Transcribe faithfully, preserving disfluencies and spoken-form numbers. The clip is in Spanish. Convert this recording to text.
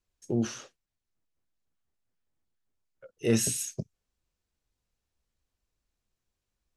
Uf, es,